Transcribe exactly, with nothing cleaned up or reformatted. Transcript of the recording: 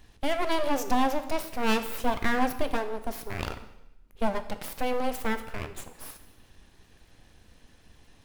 Even in his days of distress, he had always begun with a smile. He looked extremely self-conscious.